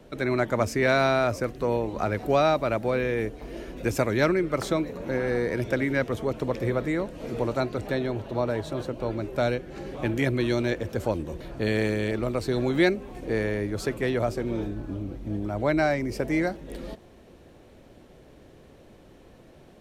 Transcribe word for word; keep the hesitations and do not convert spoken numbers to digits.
Tener una capacidad, ¿cierto?, adecuada para poder desarrollar una inversión eh, en esta línea de presupuesto participativo, y por lo tanto este año hemos tomado la decisión, ¿cierto?, de aumentar en diez millones este fondo. Eh, lo han recibido muy bien, eh, yo sé que ellos hacen una buena iniciativa.